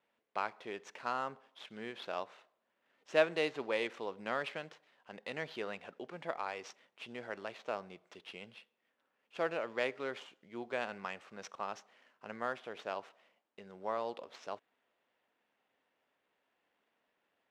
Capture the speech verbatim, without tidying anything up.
back to its calm, smooth self. Seven days away, full of nourishment and inner healing, had opened her eyes. She knew her lifestyle needed to change. Started a regular yoga and mindfulness class and immersed herself in the world of self